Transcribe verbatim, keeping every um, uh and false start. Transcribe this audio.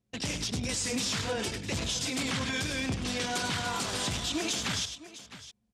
Geçmeye seni çıkar, değişti mi bu dünya? Çekmiş